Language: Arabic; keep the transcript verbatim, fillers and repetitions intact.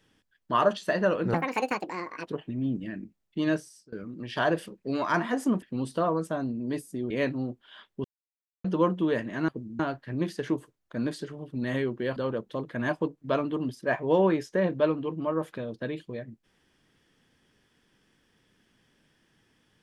ما اعرفش ساعتها لو انت فعلا خدتها هتبقى هتروح لمين يعني. في ناس مش عارف، وانا حاسس ان في مستوى مثلا ميسي ويانو برضو يعني. انا كان نفسي اشوفه كان نفسي اشوفه في النهائي وبياخد دوري ابطال، كان هياخد بالون دور مستريح، وهو يستاهل بالون دور مره في تاريخه يعني.